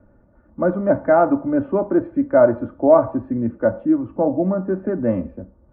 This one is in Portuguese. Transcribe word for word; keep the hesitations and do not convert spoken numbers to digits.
Mas o mercado começou a precificar esses cortes significativos com alguma antecedência.